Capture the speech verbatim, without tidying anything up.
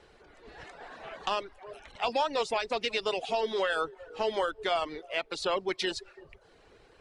Um, along those lines, I'll give you a little homework, homework um, episode, which is